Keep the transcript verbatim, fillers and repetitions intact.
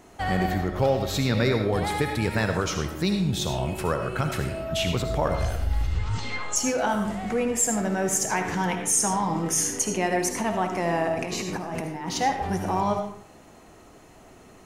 And if you recall the C M A Awards fiftieth anniversary theme song, Forever Country, she was a part of that. To um, bring some of the most iconic songs together is kind of like a, I guess you would call it like a mashup with all